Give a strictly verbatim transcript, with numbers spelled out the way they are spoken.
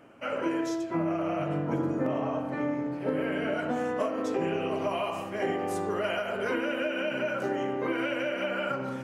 Enriched her with loving care, until her fame spread everywhere.